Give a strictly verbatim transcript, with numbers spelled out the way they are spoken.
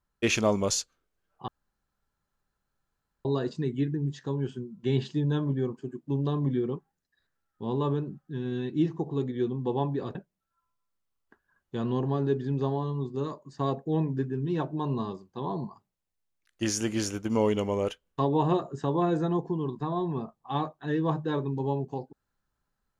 Yaşın almaz. Vallahi içine girdin mi çıkamıyorsun. Gençliğimden biliyorum, çocukluğumdan biliyorum. Vallahi ben e, ilkokula gidiyordum. Babam bir aile. Ya normalde bizim zamanımızda saat on dedin mi yapman lazım, tamam mı? Gizli gizli değil mi oynamalar? Sabaha sabah ezanı okunurdu, tamam mı? A- eyvah derdim babamın